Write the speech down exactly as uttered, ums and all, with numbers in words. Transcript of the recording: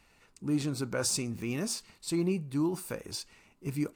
Lesions are best seen venous, so you need dual phase. If you